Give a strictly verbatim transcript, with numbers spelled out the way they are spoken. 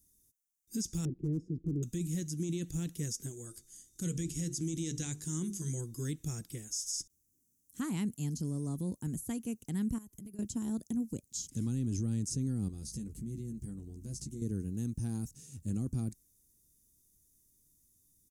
This podcast is part of the Big Heads Media Podcast Network. Go to big heads media dot com for more great podcasts. Hi, I'm Angela Lovell. I'm a psychic, an empath, indigo child, and a witch. And my name is Ryan Singer. I'm a stand-up comedian, paranormal investigator, and an empath. And our podcast...